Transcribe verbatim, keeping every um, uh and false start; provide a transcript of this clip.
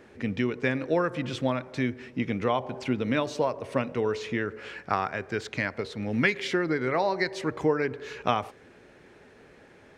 You can do it then, or if you just want it to, you can drop it through the mail slot, the front doors here uh, at this campus, and we'll make sure that it all gets recorded. Uh,